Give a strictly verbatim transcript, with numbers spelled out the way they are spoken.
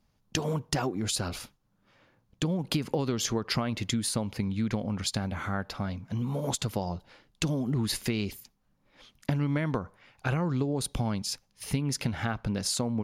Don't doubt yourself. Don't give others who are trying to do something you don't understand a hard time. And most of all, don't lose faith. And remember, at our lowest points, things can happen that some would